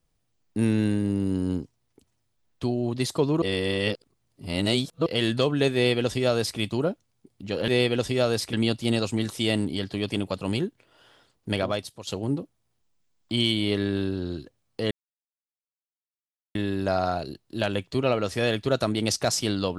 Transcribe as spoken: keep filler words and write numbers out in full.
Mm, tu disco duro eh, en el, el doble de velocidad de escritura. Yo, el de velocidad de escritura, el mío tiene dos mil cien y el tuyo tiene cuatro mil megabytes por segundo. Y el, el- la, la lectura, la velocidad de lectura también es casi el doble.